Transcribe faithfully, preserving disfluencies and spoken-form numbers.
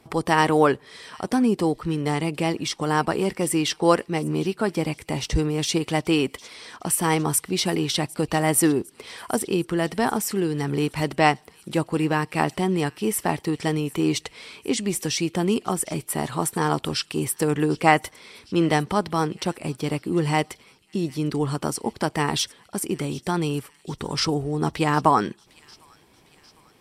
állapotáról. A tanítók minden reggel iskolába érkezéskor megmérik a gyerek testhőmérsékletét. A szájmaszk viselések kötelező. Az épületbe a szülő nem léphet be. Gyakorivá kell tenni a kézfertőtlenítést, és biztosítani az egyszer használatos kéztörlőket. Minden padban csak egy gyerek ülhet, így indulhat az oktatás az idei tanév utolsó hónapjában.